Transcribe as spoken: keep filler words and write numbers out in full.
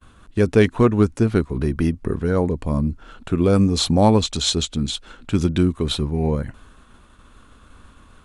Yet they could with difficulty be prevailed upon to lend the smallest assistance to the Duke of Savoy.